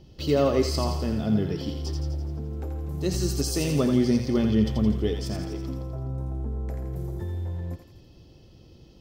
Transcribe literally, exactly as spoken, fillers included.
P L A soften under the heat. This is the same when using three hundred twenty grit sandpaper.